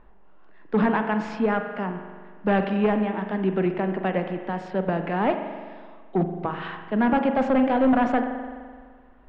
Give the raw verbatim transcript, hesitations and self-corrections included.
Tuhan akan siapkan bagian yang akan diberikan kepada kita sebagai upah. Kenapa kita seringkali merasa